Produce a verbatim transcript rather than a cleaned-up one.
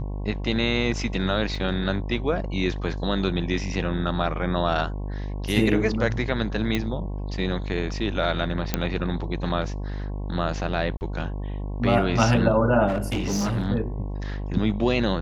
Eh, tiene, sí, tiene una versión antigua y después como en dos mil diez hicieron una más renovada, que Sí, creo que es una. prácticamente el mismo, sino que sí, la, la animación la hicieron un poquito más, más a la época, pero Más, es, más un- elaborada, así, con es, más un- efectos. es muy bueno.